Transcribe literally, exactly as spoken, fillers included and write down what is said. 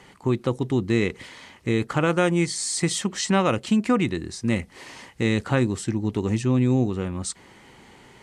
こういったことで、えー、体に接触しながら近距離でですね、えー、介護することが非常に多ございます。